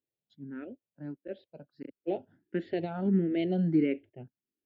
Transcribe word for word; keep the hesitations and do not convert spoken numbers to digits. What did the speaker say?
Reuters, per exemple, passarà el moment en directe.